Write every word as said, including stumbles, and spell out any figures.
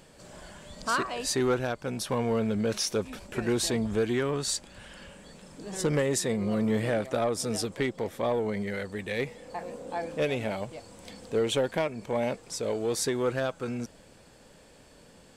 Hi. See, see what happens when we're in the midst of producing videos? It's amazing when you have thousands of people following you every day. Anyhow, there's our cotton plant, so we'll see what happens.